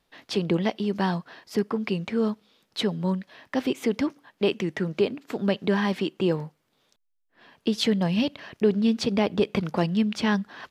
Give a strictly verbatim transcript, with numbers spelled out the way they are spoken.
Chỉnh Đốn lại y bào rồi cung kính thưa: trưởng môn, các vị sư thúc, đệ tử Thường Tiễn phụng mệnh đưa hai vị tiểu. Y chưa nói hết, đột nhiên trên đại điện thần quái nghiêm trang